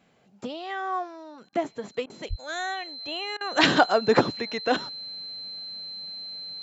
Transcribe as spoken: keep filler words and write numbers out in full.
Damn, that's the basic one. Damn, I'm the complicator.